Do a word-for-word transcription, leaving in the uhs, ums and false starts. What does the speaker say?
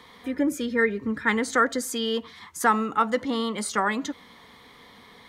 You can see here, you can kind of start to see some of the paint is starting to